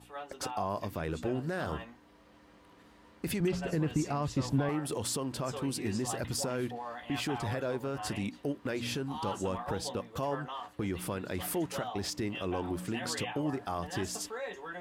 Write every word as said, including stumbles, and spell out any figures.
are available now. If you missed any of the artist names or song titles in this episode, be sure to head over to the alt nation dot wordpress dot com where you'll find a full track listing along with links to all the artists